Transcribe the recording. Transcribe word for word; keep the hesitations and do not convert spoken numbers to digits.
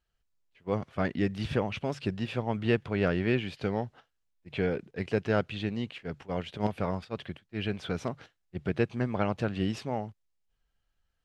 Tu vois? Enfin, il y a différents, je pense qu'il y a différents biais pour y arriver, justement. C'est que avec la thérapie génique, tu vas pouvoir justement faire en sorte que tous tes gènes soient sains et peut-être même ralentir le vieillissement, hein.